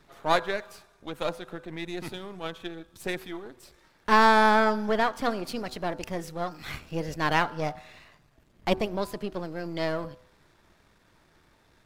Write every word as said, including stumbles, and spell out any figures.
project with us at Crooked Media soon. Why don't you say a few words? Um, without telling you too much about it, because, well, it is not out yet. I think most of the people in the room know